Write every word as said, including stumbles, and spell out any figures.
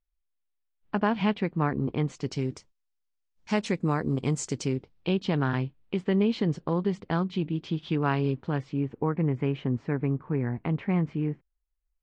About Hetrick Martin Institute. Hetrick Martin Institute, H M I, is the nation's oldest L G B T Q I A plus youth organization serving queer and trans youth.